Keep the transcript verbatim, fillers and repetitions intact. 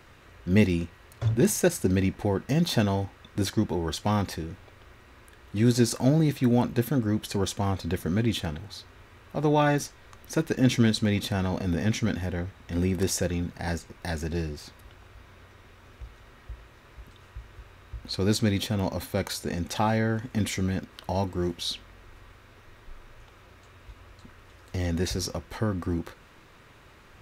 MIDI. This sets the MIDI port and channel this group will respond to. Use this only if you want different groups to respond to different MIDI channels. Otherwise, set the instrument's MIDI channel in the instrument header and leave this setting as, as it is. So this MIDI channel affects the entire instrument, all groups. And this is a per group